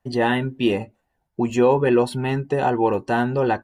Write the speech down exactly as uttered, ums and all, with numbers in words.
ya en pie, huyó velozmente alborotando la